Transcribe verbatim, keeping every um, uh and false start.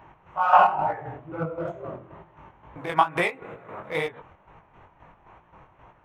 Demandé eh,